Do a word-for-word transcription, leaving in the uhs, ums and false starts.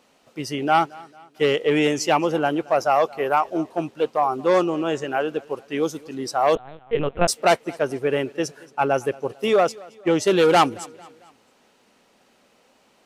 Piscina que evidenciamos el año pasado que era un completo abandono, unos escenarios deportivos utilizados en otras prácticas diferentes a las deportivas, y hoy celebramos